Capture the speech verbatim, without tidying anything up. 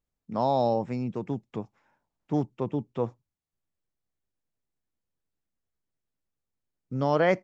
No, ho finito tutto. Tutto, tutto. Un'oretta